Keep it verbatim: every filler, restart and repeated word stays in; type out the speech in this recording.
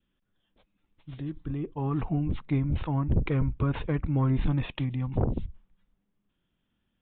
They play all home games on campus at Morrison Stadium.